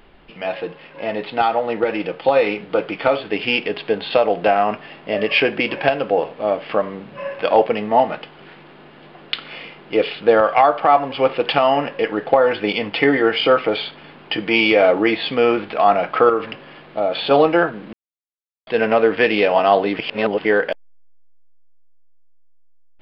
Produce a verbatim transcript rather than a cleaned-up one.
method, and it's not only ready to play, but because of the heat it's been settled down, and it should be dependable uh, from the opening moment. If there are problems with the tone, it requires the interior surface to be uh, re-smoothed on a curved uh, cylinder in another video, and I'll leave it here.